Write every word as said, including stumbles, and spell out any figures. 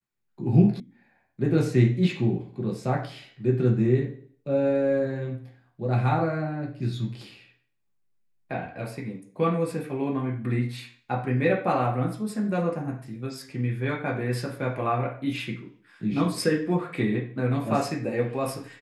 Hulk. Letra C, Ichiko Kurosaki. Letra D, é, Urahara Kizuki. Cara, é o seguinte, quando você falou o nome Bleach, a primeira palavra, antes de você me dar as alternativas, que me veio à cabeça foi a palavra Ichigo. Não Ichiko. sei por quê, eu não faço Mas ideia, eu posso